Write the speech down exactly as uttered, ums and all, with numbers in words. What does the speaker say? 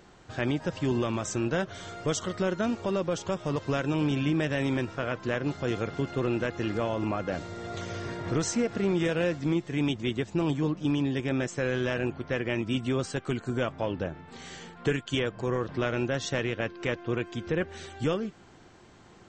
Хамитов юлламасында башкортлардан кала башка халыкларның милли мәдәни мәнфәгатьләрен кайгырту турында телгә алмады. Россия премьеры Дмитрий Медведевның юл иминлеге мәсьәләләрен күтәргән видеосы көлкегә калды. Төркия курортларында шәригатькә туры китереп, ял